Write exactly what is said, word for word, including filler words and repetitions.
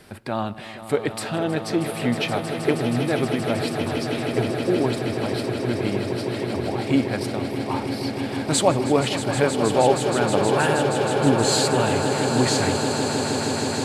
have done for eternity future, it will never be based on us. It will always be based on who He is and what He has done for us. That's why the worship of heaven revolves around the Lamb who was slain. And we say,